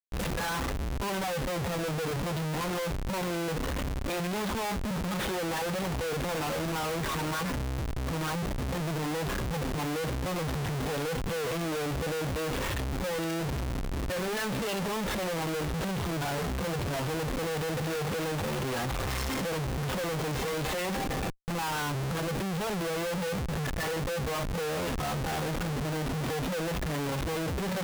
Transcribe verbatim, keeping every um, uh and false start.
Una de las personas de los humanos por el uso profesional de la persona una vez jamás jamás los personales de los oficiales que evidentemente son terminan siendo generalmente vinculados con los que hacen exponer el riesgo de la integridad. Pero entonces la noticia del día de hoy es que está dentro de todas las personas que no son